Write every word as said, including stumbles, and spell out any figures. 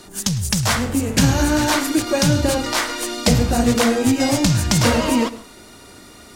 It's gonna be a cosmic roundup. Everybody rodeo. It's gonna be a